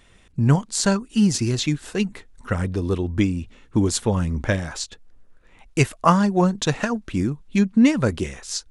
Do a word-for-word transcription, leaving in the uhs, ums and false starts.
"Not so easy as you think," cried the little bee who was flying past. "If I weren't to help you, you'd never guess.